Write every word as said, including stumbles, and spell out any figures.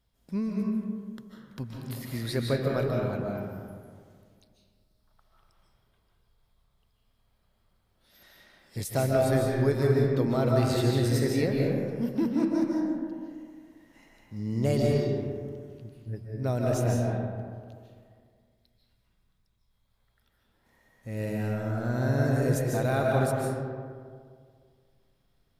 Se puede tomar como algo. Esta no se puede tomar decisiones ese día. Nel. No, no está. Eh, estará por esto.